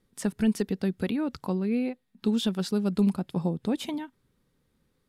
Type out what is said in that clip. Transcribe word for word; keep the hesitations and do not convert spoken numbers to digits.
Це, в принципі, той період, коли дуже важлива думка твого оточення,